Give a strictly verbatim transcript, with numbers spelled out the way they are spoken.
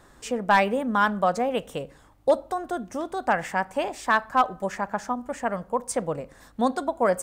দেশের বাইরে মান বজায় রেখে অত্যন্ত দ্রুততার সাথে শাখা উপশাখা সম্প্রসারণ করছে বলে মন্তব্য করেছে